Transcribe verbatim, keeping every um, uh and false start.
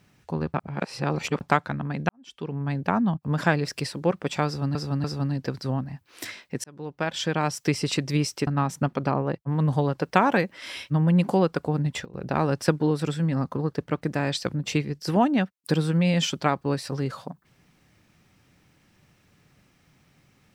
коли почалася атака на Майдан, штурм Майдану, Михайлівський собор почав дзвонити, дзвонити в дзвони. І це було перший раз тисяча двісті на нас нападали монголо-татари. Ну, ми ніколи такого не чули, да? Але це було зрозуміло. Коли ти прокидаєшся вночі від дзвонів, ти розумієш, що трапилося лихо.